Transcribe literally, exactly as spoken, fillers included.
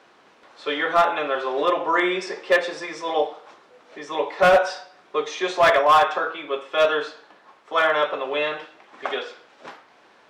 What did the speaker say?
So you're hunting and there's a little breeze, it catches these little these little cuts. Looks just like a live turkey with feathers flaring up in the wind. You just